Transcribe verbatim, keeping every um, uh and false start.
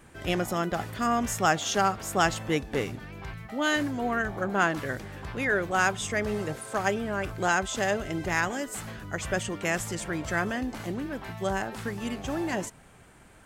Amazon.com slash shop slash Big B. One more reminder, we are live streaming the Friday night live show in Dallas. Our special guest is Ree Drummond, and we would love for you to join us.